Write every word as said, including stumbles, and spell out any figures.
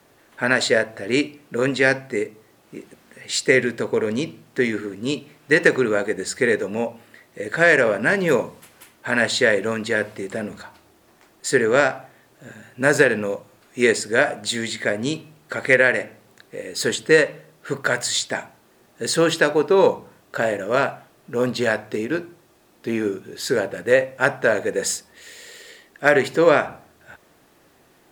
話し合ったり論じ合ってしているところにというふうに出てくるわけですけれども、彼らは何を話し合い論じ合っていたのか。それはナザレのイエスが十字架にかけられ、そして復活した、そうしたことを彼らは論じ合っているという姿であったわけです。ある人は